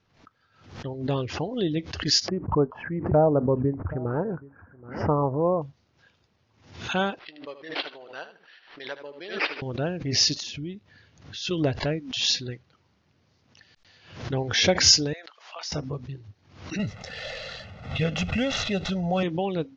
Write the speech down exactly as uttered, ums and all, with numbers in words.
Donc, dans le fond, l'électricité produite par la bobine primaire s'en va à une bobine secondaire, mais la bobine secondaire est située sur la tête du cylindre. Donc, chaque cylindre a sa bobine. Il y a du plus, il y a du moins bon là-dedans.